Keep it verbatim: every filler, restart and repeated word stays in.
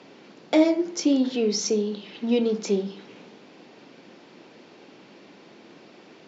N T U C Unity.